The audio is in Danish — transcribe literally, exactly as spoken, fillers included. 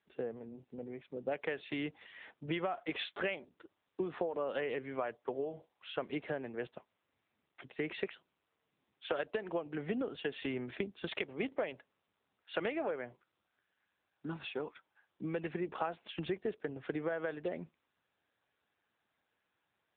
til min, min virksomhed, der kan jeg sige, at vi var ekstremt udfordret af, at vi var et bureau, som ikke havde en investor. Fordi det er ikke sexet. Så af den grund blev vi nødt til at sige, fint, så skaber vi et brand, som ikke er WebAmp. Nå, for sjovt. Men det er fordi pressen synes ikke, det er spændende, for de var i validering.